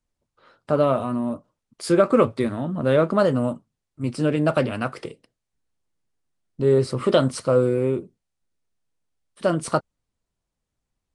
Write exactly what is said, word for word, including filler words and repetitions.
ただ、あの、通学路っていうの、まあ、大学までの道のりの中にはなくて、で、そう、普段使う、普段使っ